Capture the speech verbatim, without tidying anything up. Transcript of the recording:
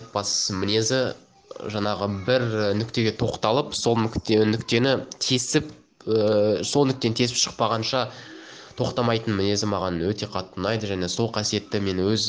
бас мінезі жаңағы бір нүктеге тоқталып, сол нүкте, нүктені тесіп, ә, сол нүктені тесіп шықпағанша тоқтамайтын мінезі маған өте қатты ұнайды, және сол қасиетті мен өз